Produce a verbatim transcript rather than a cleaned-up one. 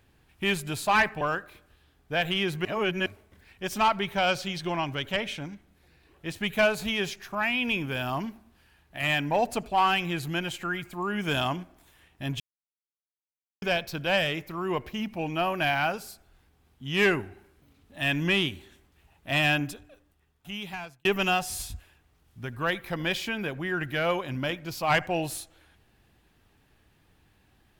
his disciple work that he has been doing. It's not because he's going on vacation. It's because he is training them and multiplying his ministry through them. And Jesus do that today through a people known as you and me. And he has given us the Great Commission that we are to go and make disciples